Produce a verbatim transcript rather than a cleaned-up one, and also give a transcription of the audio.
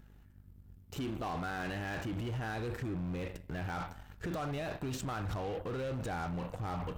ทีมต่อมานะฮะทีมที่ห้าก็คือเมทนะครับคือตอนนี้กริชมานเขาเริ่มจะหมดความอด